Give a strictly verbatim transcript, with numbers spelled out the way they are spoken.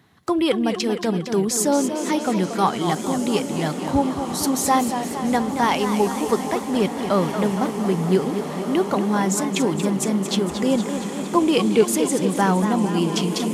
Cung điện Mặt trời Cẩm Tú Sơn hay còn được gọi là cung điện là Khum Susan nằm tại một khu vực tách biệt ở Đông Bắc Bình Nhưỡng, nước Cộng hòa Dân chủ Nhân dân Triều Tiên. Cung điện được xây dựng vào năm một nghìn chín trăm